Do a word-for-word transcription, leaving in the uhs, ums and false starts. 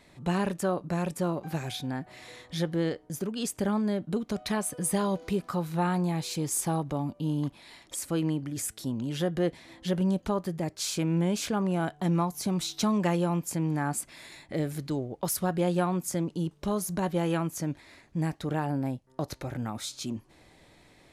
Bardzo, bardzo ważne, żeby z drugiej strony był to czas zaopiekowania się sobą i swoimi bliskimi, żeby, żeby nie poddać się myślom i emocjom ściągającym nas w dół, osłabiającym i pozbawiającym naturalnej odporności.